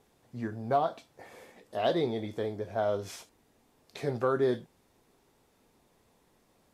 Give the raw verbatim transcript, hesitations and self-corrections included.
you're not adding anything that has converted